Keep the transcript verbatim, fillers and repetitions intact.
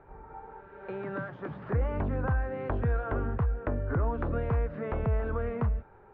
И наши встречи до вечера, грустные фильмы.